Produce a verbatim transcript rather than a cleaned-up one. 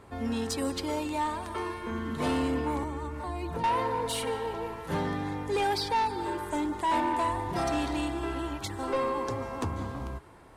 你就这样离我而远去，留下一份淡淡的离愁。